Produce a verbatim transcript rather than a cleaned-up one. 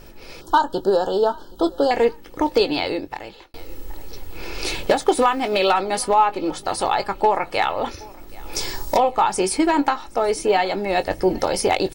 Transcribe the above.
Arki pyörii jo tuttujen rutiinien ympärillä. Joskus vanhemmilla on myös vaatimustaso aika korkealla. Olkaa siis hyvän tahtoisia ja myötätuntoisia itse.